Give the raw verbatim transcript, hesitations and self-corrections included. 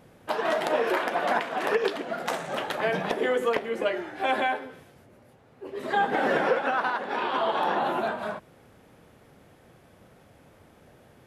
And he was like, he was like,